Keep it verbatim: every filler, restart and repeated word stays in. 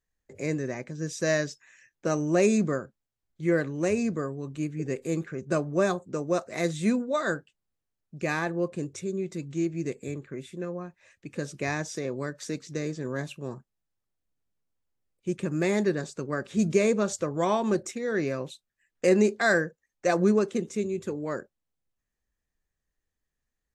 end of that, because it says the labor, your labor will give you the increase, the wealth, the wealth. As you work, God will continue to give you the increase. You know why? Because God said work six days and rest one. He commanded us to work. He gave us the raw materials in the earth that we would continue to work.